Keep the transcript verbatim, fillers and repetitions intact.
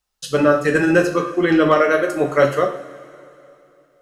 በእናንተ የደህንነት በኩል ለማረጋገጥ ሞክራችኋል